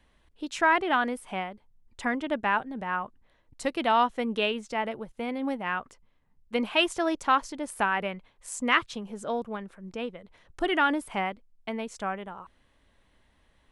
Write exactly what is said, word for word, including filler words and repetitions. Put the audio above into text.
He tried it on his head, turned it about and about, took it off and gazed at it within and without, then hastily tossed it aside and, snatching his old one from David, put it on his head, and they started off.